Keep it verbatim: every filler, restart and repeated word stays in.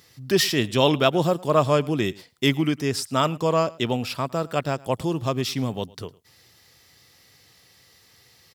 উদ্দেশ্যে জল ব্যবহার করা হয় বলে এগুলিতে স্নান করা এবং সাঁতার কাটা কঠোরভাবে সীমাবদ্ধ।